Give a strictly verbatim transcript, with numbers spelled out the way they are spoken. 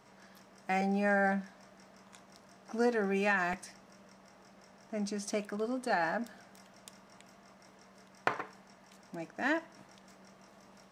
and your glitter react, then just take a little dab like that,